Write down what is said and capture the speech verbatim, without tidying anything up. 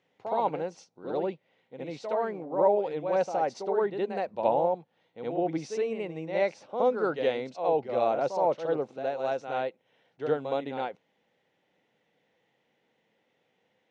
prominence, really, in a starring role in West Side Story. Didn't that bomb? And will be seen in the next Hunger Games. Oh, God, I saw a trailer for that last night during Monday Night